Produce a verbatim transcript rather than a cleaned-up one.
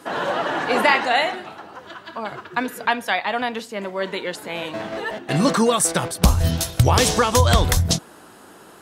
Is that good? Or, I'm, I'm sorry, I don't understand a word that you're saying. And look who else stops by. Wise Bravo Elder.